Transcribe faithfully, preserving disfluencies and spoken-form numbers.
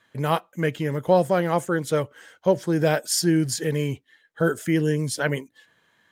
not making him a qualifying offer. And so hopefully that soothes any hurt feelings. I mean,